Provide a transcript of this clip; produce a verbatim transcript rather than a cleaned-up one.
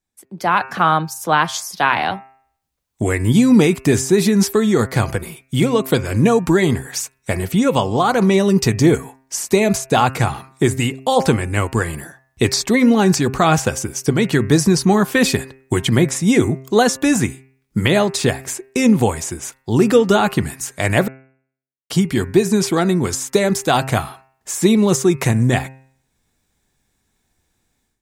dot com slash style. When you make decisions for your company, you look for the no-brainers. And if you have a lot of mailing to do, Stamps dot com is the ultimate no-brainer. It streamlines your processes to make your business more efficient, which makes you less busy. Mail checks, invoices, legal documents, and everything. Keep your business running with Stamps dot com. Seamlessly connect.